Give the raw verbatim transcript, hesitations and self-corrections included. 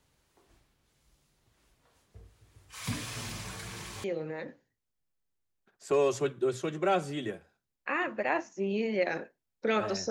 Né? Sou, sou, eu sou de Brasília. Ah, Brasília. Pronto, é. eu sou